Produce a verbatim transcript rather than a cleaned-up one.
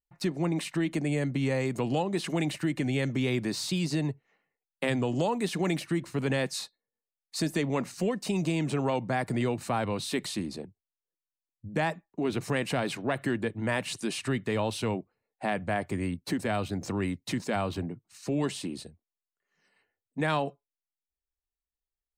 active winning streak in the N B A, the longest winning streak in the N B A this season, and the longest winning streak for the Nets since they won fourteen games in a row back in the oh five oh six season. That was a franchise record that matched the streak they also had back in the two thousand three two thousand four season. Now,